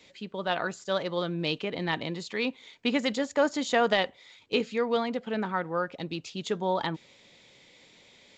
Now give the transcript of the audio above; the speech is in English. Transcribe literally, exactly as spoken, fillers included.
people that are still able to make it in that industry, because it just goes to show that if you're willing to put in the hard work and be teachable and